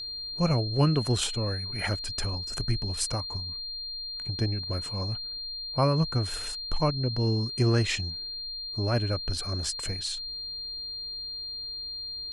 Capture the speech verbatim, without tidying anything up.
What a wonderful story we have to tell to the people of Stockholm, continued my father, while a look of pardonable elation lighted up his honest face.